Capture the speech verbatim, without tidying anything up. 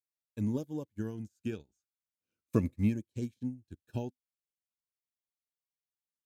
and level up your own skills, from communication to culture.